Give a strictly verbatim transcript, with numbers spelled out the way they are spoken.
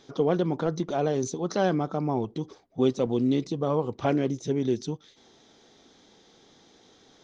Wa Democratic Alliance o tla ema ka maoto ho etsa bonnete ba hore phano ya ditshebeletso